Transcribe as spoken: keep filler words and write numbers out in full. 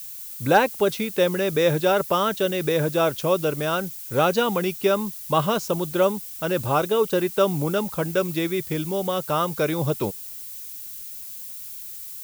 Black પછી તેમણે બે હજાર પાંચ અને બે હજાર છ દરમિયાન રાજામણિક્યમ, મહાસમુદ્રમ અને ભાર્ગવચરિતમ્ મૂનમ ખંડમ જેવી ફિલ્મોમાં કામ કર્યું હતું.